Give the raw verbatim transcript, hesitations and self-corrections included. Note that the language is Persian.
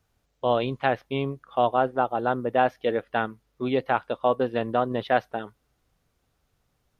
با این تصمیم کاغذ و قلم به دست گرفتم. روی تختخواب زندان نشستم.